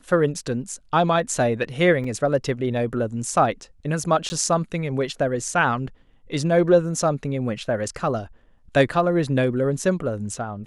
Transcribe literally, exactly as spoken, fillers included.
For instance, I might say that hearing is relatively nobler than sight, inasmuch as something in which there is sound is nobler than something in which there is colour, though colour is nobler and simpler than sound.